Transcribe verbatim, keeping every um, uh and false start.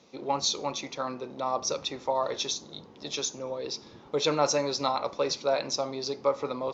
once once you turn the knobs up too far, it's just it's just noise. Which I'm not saying there's not a place for that in some music, but for the most